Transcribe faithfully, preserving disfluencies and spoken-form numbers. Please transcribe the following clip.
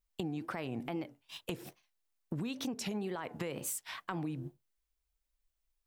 in Ukraine. And if we continue like this and we